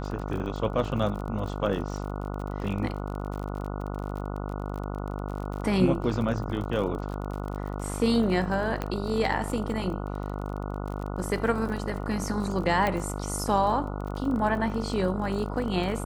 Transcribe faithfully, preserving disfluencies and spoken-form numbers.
Com certeza, eu sou apaixonado pelo nosso país. Tem, Tem. uma coisa mais incrível que a outra. Sim, aham. Uh-huh. E assim, que nem... Você provavelmente deve conhecer uns lugares que só quem mora na região aí conhece